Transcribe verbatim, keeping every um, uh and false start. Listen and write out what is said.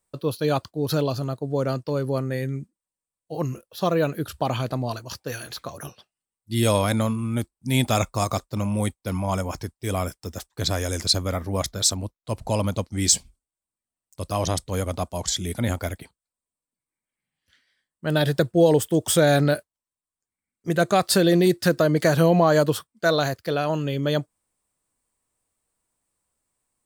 tuosta jatkuu sellaisena, kun voidaan toivoa, niin on sarjan yksi parhaita maalivahteja ensi kaudella. Joo, en ole nyt niin tarkkaan katsonut muiden maalivahtitilannetta tästä kesän jäljiltä sen verran ruosteessa, mutta top kolme, top viisi tota osastoa joka tapauksessa liigan ihan kärki. Mennään sitten puolustukseen. Mitä katselin itse tai mikä se oma ajatus tällä hetkellä on, niin meidän